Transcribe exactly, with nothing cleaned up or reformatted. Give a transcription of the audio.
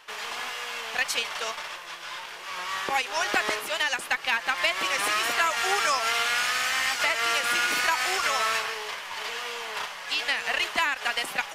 trecento. Poi molta attenzione alla staccata, pettine sinistra uno, pettine sinistra uno, in ritardo a destra